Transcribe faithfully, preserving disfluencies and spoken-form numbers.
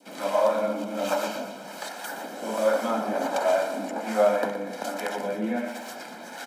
trabajadores de la cultura japonesa, una vez más, de la iniciativa de Santiago María.